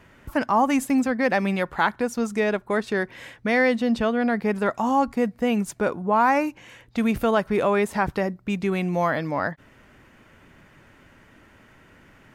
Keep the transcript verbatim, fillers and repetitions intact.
And all these things are good. I mean, your practice was good. Of course, your marriage and children are good. They're all good things. But why do we feel like we always have to be doing more and more?